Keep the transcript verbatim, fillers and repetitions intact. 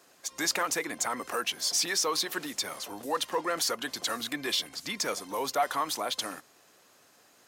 Discount taken in time of purchase. See associate for details. Rewards program subject to terms and conditions. Details at lowes dot com slash term.